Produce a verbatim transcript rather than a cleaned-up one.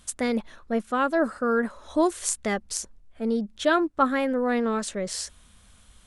Then my father heard hoof steps, and he jumped behind the rhinoceros.